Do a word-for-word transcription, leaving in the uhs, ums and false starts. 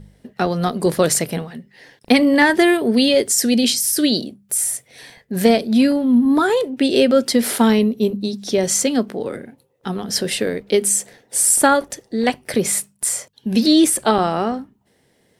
I will not go for a second one. Another weird Swedish sweets that you might be able to find in IKEA Singapore. I'm not so sure. It's salt lakrits. These are